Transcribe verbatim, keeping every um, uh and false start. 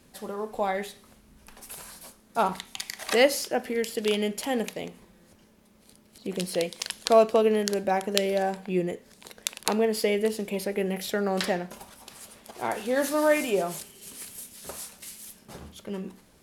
That's what it requires. Oh, this appears to be an antenna thing. As you can see, it's probably plugging into the back of the uh, unit. I'm going to save this in case I get an external antenna. Alright, here's the radio. Just going to